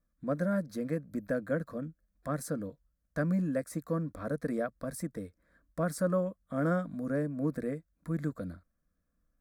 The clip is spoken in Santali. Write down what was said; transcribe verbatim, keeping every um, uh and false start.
ᱢᱟᱫᱽᱨᱟᱡᱽ ᱡᱮᱜᱮᱫ ᱵᱤᱨᱫᱟᱹᱜᱟᱲ ᱠᱷᱚᱱ ᱯᱟᱨᱥᱟᱞᱚᱜ ᱛᱟᱢᱤᱞ ᱞᱮᱠᱥᱤᱠᱚᱱ ᱵᱷᱟᱨᱚᱛ ᱨᱮᱭᱟᱜ ᱯᱟᱹᱨᱥᱤ ᱛᱮ ᱯᱟᱨᱥᱟᱞᱚᱜ ᱟᱹᱲᱟᱹ ᱢᱩᱨᱟᱹᱭ ᱢᱩᱫᱽᱨᱮ ᱯᱩᱭᱞᱩ ᱠᱟᱱᱟ ᱾